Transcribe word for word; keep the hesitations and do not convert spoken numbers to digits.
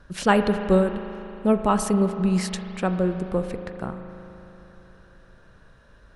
Flight of bird, nor passing of beast troubled the perfect calm.